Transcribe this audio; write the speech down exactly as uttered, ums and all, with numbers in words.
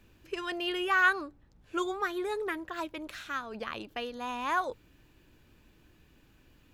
พี่วันนี้หรือยังรู้ไหมเรื่องนั้นกลายเป็นข่าวใหญ่ไปแล้ว